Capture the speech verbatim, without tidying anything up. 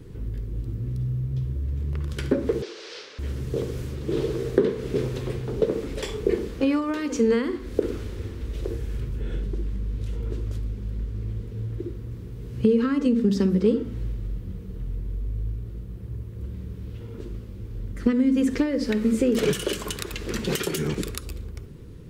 Are you all right in there? Are you hiding from somebody? Can I move these clothes so I can see?